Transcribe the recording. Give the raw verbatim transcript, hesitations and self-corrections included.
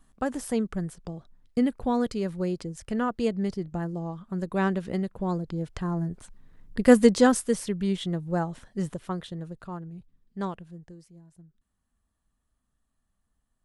By the same principle, inequality of wages cannot be admitted by law on the ground of inequality of talents, because the just distribution of wealth is the function of economy, not of enthusiasm.